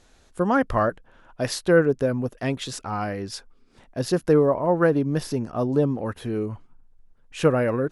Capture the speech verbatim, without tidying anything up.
For my part, I stared at them with anxious eyes, as if they were already missing a limb or two. Should I alert